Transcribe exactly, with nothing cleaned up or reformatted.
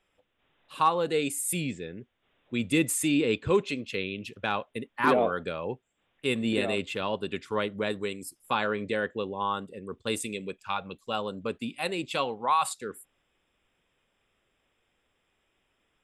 holiday season, we did see a coaching change about an hour yeah. ago in the yeah. N H L, the Detroit Red Wings firing Derek Lalonde and replacing him with Todd McClellan. But the N H L roster